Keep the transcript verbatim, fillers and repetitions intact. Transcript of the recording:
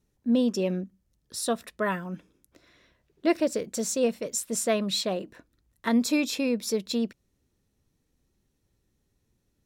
medium, soft brown. Look at it to see if it's the same shape, and two tubes of G P